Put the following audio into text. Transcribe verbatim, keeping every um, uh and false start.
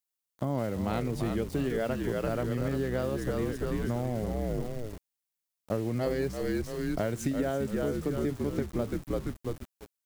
No, hermano, no, si hermano, yo te si llegara a contar, a mí me he llegado a salir, salir no, no. Alguna vez, a ver si ya después con tiempo te platico.